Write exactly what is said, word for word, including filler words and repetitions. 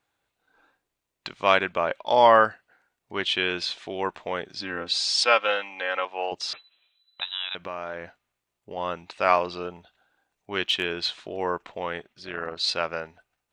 divided by R, which is four point zero seven nanovolts divided by one thousand, which is four point zero seven